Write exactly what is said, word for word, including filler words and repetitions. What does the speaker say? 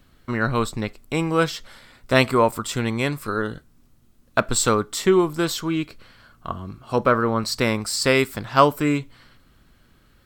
I'm your host, Nick English. Thank you all for tuning in for episode two of this week. Um, hope everyone's staying safe and healthy.